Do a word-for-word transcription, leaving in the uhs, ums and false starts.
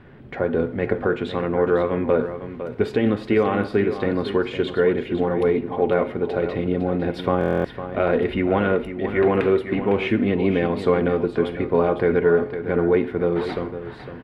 tried to make a purchase on an order of them, but the stainless steel, honestly, the stainless works just great. If you want to wait, hold out for the titanium one, that's fine. Uh, if you want to, if you're one of those people, shoot me an email so I know that there's people out there that are going to wait for those. So.